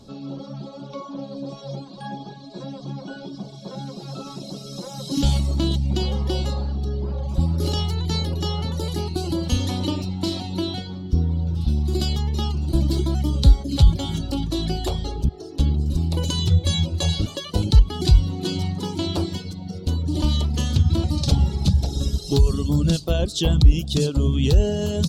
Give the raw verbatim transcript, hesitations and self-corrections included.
قربون پرچمی که روی